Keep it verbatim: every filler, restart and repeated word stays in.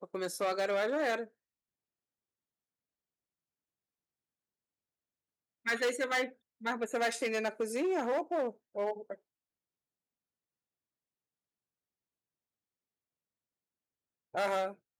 Começou a garoar, já era. Mas aí você vai. Mas você vai estender na cozinha a roupa? Ou... Aham.